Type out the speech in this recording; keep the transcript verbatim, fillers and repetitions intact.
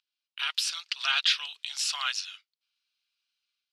Absent lateral incisor.